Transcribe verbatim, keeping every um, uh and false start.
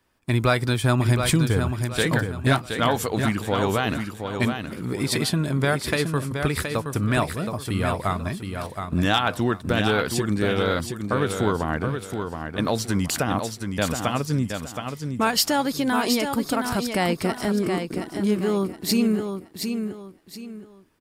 En die blijken dus helemaal geen pensioen te hebben. Zeker. Ja. Ja. Nou, of, of in ieder geval heel weinig. Is, is een, een werkgever verplicht dat te melden als hij jou aanneemt? Ja, het hoort bij de secundaire arbeidsvoorwaarden. En als het er niet staat, ja, dan staat het er niet. Maar stel dat je nou in je contract gaat kijken en je wil zien...